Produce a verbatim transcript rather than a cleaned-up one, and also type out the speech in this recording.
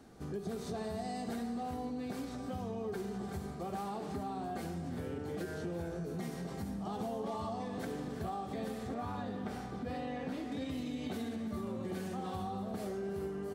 It's a sad and lonely story, but I'll try and make it short. I'm a walking, talking, crying, barely bleeding, broken heart.